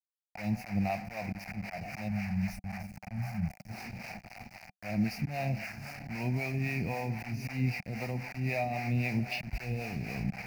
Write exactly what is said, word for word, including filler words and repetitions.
Selain sebenarnya habis kajian my jsme mluvili o vizích Evropy a my určitě